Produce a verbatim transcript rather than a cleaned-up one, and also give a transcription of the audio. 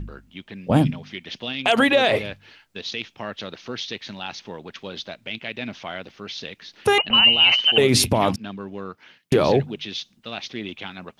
You can, when? you know, if you're displaying every day, the, the safe parts are the first six and last four, which was that bank identifier, the first six, Thank and then the last four, the account number were, Joe. which is the last three of the account number